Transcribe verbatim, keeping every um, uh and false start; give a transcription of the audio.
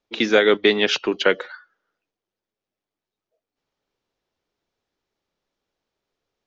za robienie sztuczek.